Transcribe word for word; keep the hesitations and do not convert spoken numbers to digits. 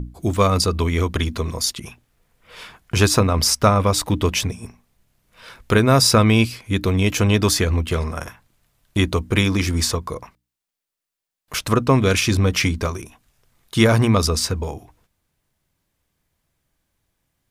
uvádza do jeho prítomnosti. Že sa nám stáva skutočným. Pre nás samých je to niečo nedosiahnuteľné. Je to príliš vysoko. V štvrtom verši sme čítali: Tiahni ma za sebou.